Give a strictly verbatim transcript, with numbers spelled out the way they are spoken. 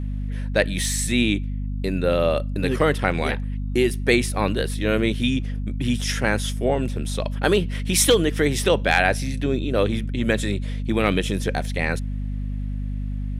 that you see in the in the, the current timeline yeah. is based on this. You know what I mean? He he transformed himself. I mean, he's still Nick Fury. He's still a badass. He's doing, you know, he's, he mentioned he, he went on missions to Afghanistan.